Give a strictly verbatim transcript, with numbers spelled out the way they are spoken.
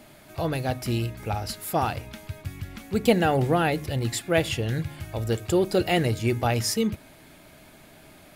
omega t plus phi. We can now write an expression of the total energy by simply